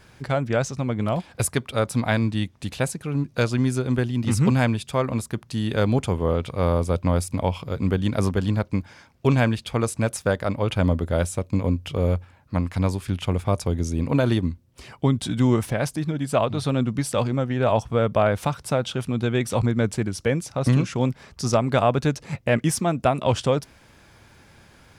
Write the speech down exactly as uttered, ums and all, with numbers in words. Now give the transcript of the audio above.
kann. Wie heißt das nochmal genau? Es gibt äh, zum einen die, die Classic-Remise in Berlin, die mhm. ist unheimlich toll. Und es gibt die äh, Motorworld äh, seit neuestem auch äh, in Berlin. Also Berlin hat ein unheimlich tolles Netzwerk an Oldtimer-Begeisterten und äh, man kann da so viele tolle Fahrzeuge sehen und erleben. Und du fährst nicht nur diese Autos, sondern du bist auch immer wieder auch bei, bei Fachzeitschriften unterwegs, auch mit Mercedes-Benz hast mhm. du schon zusammengearbeitet. Ähm, ist man dann auch stolz?